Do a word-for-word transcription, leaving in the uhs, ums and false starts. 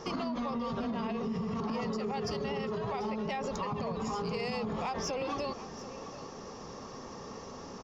não condenar je ceva ce ne afectează pe toți. E absolut